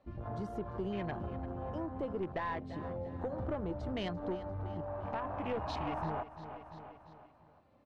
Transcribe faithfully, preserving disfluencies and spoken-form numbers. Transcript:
disciplina, integridade, comprometimento e patriotismo.